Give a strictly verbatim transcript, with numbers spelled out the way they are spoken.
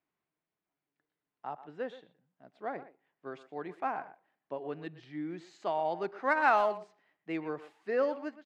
Opposition. That's right. Verse forty-five. But when the Jews saw the crowds, they were filled with